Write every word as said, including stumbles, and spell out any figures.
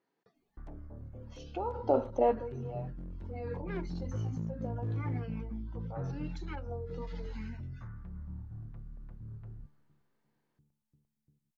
Що то в тебе є? Ти якомусь часі стадала кімені, показуючи на золоту гривню.